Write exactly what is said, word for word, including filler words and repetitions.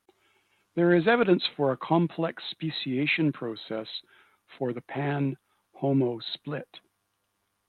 There is evidence for a complex speciation process for the Pan-Homo split.